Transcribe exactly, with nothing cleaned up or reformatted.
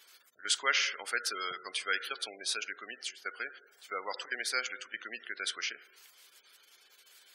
Le squash, en fait, euh, quand tu vas écrire ton message de commit juste après, tu vas avoir tous les messages de tous les commits que tu as squashés.